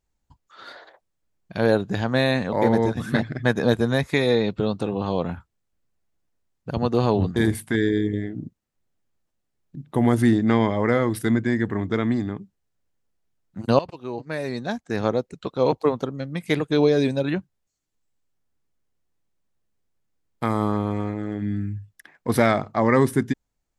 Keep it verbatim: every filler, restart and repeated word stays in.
A ver, déjame. Ok, me, Oh, tenés- me, me- me tenés que preguntar vos ahora. Damos dos a uno. este, ¿cómo así? No, ahora usted me tiene que preguntar a mí, ¿no? No, porque vos me adivinaste. Ahora te toca a vos preguntarme a mí qué es lo que voy a adivinar yo. Am, o sea, ahora usted